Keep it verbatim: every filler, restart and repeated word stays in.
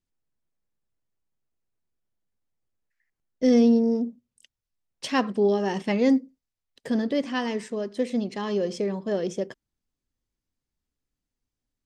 嗯，差不多吧，反正可能对他来说，就是你知道有一些人会有一些